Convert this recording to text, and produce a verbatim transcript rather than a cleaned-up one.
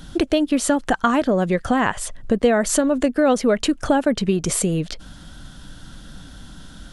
to think yourself the idol of your class, but there are some of the girls who are too clever to be deceived.